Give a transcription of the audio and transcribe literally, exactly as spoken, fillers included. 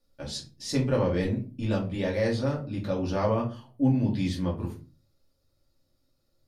sempre bevent i l'embriaguesa li causava un mutisme profund.